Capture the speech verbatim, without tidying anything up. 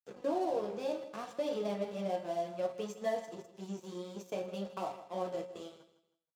No, then after eleven eleven your business is busy sending out all the thing